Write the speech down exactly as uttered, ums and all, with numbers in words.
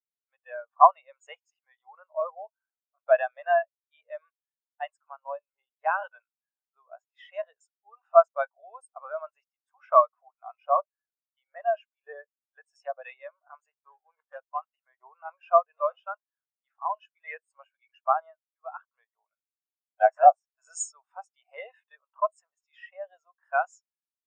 mit der Frauen-E M sechzig Millionen Euro und bei der Männer-E M eins Komma neun Milliarden. So, also die Schere ist unfassbar groß, aber wenn man sich die Zuschauerquoten anschaut, die Männerspiele letztes Jahr bei der E M haben sich so ungefähr zwanzig Millionen angeschaut in Deutschland. Die Frauenspiele jetzt zum Beispiel gegen Spanien über acht Millionen. Ja, krass. Das ist so fast die Hälfte und trotzdem ist die Schere so krass.